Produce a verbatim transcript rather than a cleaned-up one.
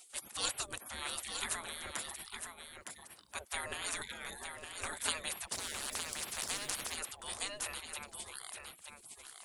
Lots of materials everywhere, everywhere, but they're neither here nor there. Can be